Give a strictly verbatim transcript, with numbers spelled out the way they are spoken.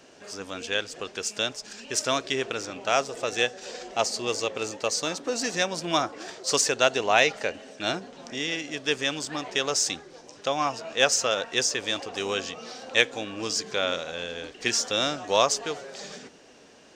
Os evangélicos protestantes estão aqui representados a fazer as suas apresentações, pois vivemos numa sociedade laica, né? e, e devemos mantê-la assim. Então essa, esse evento de hoje é com música é, cristã, gospel.